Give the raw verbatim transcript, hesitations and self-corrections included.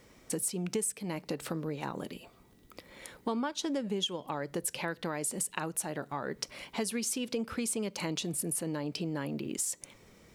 that seem disconnected from reality. While much of the visual art that's characterized as outsider art has received increasing attention since the nineteen nineties,